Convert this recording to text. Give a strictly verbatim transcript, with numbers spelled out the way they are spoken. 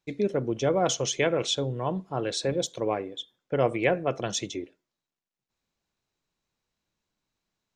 rebutjava associar el seu nom a les seves troballes, però aviat va transigir.